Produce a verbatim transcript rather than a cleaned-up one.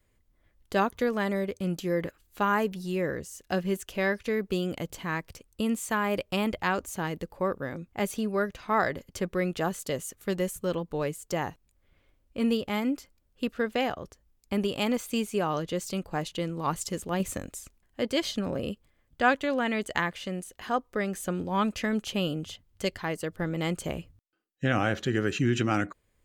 Doctor Leonard endured five years of his character being attacked inside and outside the courtroom as he worked hard to bring justice for this little boy's death. In the end, he prevailed, and the anesthesiologist in question lost his license. Additionally, Doctor Leonard's actions helped bring some long-term change to Kaiser Permanente. You know, I have to give a huge amount of